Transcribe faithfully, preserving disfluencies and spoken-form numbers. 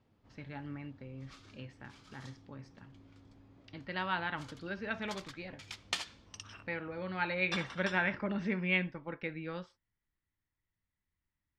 si realmente es esa la respuesta. Él te la va a dar, aunque tú decidas hacer lo que tú quieras. Pero luego no alegues, ¿verdad?, desconocimiento, porque Dios